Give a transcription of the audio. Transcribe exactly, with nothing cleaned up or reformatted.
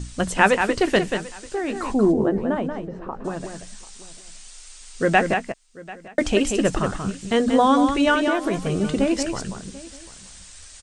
Let's have Let's it have for Tiffin. Tiffin. Very cool and nice this hot weather. Rebecca, Rebecca, Rebecca tasted upon and longed beyond everything to taste one.